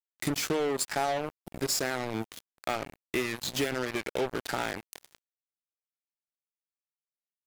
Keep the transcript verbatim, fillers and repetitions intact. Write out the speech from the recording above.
controls how the sound um, is generated over time.